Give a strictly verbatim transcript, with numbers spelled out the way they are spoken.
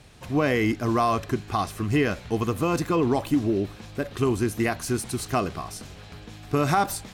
way a route could pass from here over the vertical rocky wall that closes the access to Skalipass. Perhaps